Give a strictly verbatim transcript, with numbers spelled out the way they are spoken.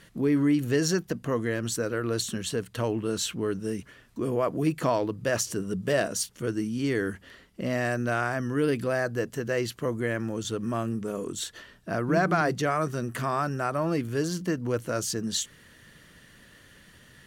We revisit the programs that our listeners have told us were the what we call the best of the best for the year. And uh, I'm really glad that today's program was among those. Uh, mm-hmm. Rabbi Jonathan Cahn not only visited with us in the